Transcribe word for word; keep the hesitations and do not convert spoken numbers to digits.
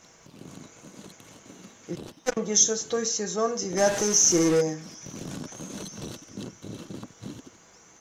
викинги шестой сезон девятая серия